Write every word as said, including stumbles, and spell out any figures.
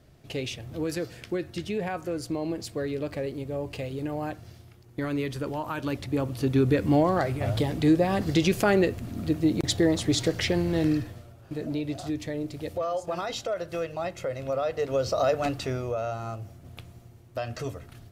Was there, were, did you have those moments where you look at it and you go, okay, you know what, you're on the edge of that wall, I'd like to be able to do a bit more, I, I can't do that? Did you find that, did you experience restriction and that needed to do training to get? Well, when I started doing my training, what I did was I went to um, Vancouver